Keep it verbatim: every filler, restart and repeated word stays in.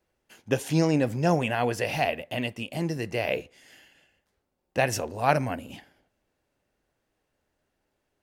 The feeling of knowing I was ahead. And at the end of the day, that is a lot of money.